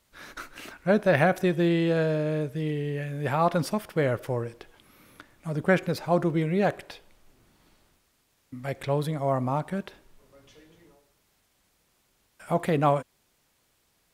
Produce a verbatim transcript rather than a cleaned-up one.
Right? They have the the, uh, the uh, the hard and software for it. Now the question is, how do we react? By closing our market? By changing our... Okay, now